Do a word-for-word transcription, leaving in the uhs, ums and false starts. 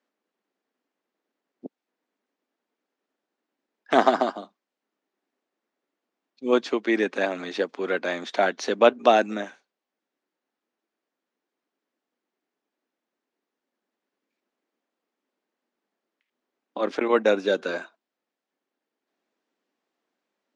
वो छुप ही रहता है हमेशा पूरा टाइम स्टार्ट से बट बाद में। और फिर वो डर जाता है।